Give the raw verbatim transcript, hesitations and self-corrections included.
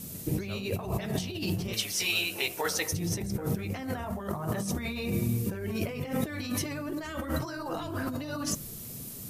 Three O M G, can't you see? Eight, four, six, two, six, four, three, and now we're on a spree. Thirty-eight and thirty-two, now we're blue. Oh, who knew?